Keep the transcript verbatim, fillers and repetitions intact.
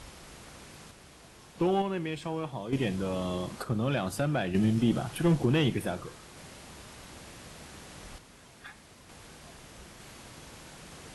东欧那边稍微好一点的，可能两三百人民币吧，就跟国内一个价格。